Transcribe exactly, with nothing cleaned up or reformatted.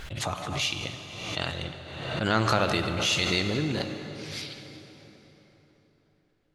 farklı bir şeye. Yani ben Ankara'daydım, hiç şey diyemedim de.